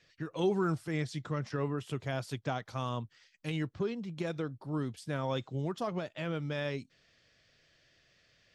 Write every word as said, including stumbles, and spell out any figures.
you're over in Fantasy Crunch, you're over at Stokastic dot com, and you're putting together groups. Now, like when we're talking about M M A,